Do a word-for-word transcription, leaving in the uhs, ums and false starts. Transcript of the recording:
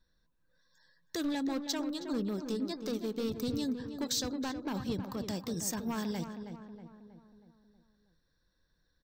Từng là một trong những người nổi tiếng nhất tê vê bê, thế nhưng cuộc sống bán bảo hiểm của tài tử xa hoa lại